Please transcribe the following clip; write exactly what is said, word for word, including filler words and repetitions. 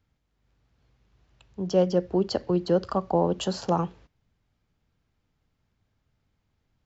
дядя путя уйдет какого числа